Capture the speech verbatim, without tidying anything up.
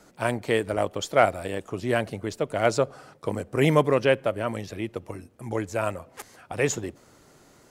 anche dall'autostrada, e così anche in questo caso come primo progetto abbiamo inserito Bolzano. Adesso